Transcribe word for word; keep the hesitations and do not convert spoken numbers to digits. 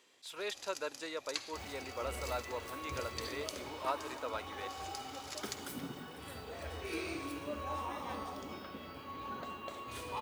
ಶ್ರೇಷ್ಠ ದರ್ಜೆಯ ಪೈಪೋಟಿಯಲ್ಲಿ ಬಳಸಲಾಗುವ ಭಂಗಿಗಳ ಮೇಲೆ ಇವು ಆಧಾರಿತವಾಗಿವೆ.